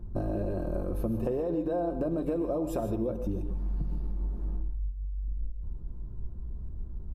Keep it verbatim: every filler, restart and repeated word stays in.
فمتهيالي ده ده مجاله اوسع دلوقتي يعني.